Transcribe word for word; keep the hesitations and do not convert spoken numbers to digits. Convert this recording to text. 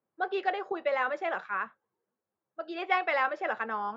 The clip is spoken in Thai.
เมื่อกี้ก็ได้คุยไปแล้วไม่ใช่เหรอคะเมื่อกี้ได้แจ้งไปแล้วไม่ใช่เหรอคะน้อง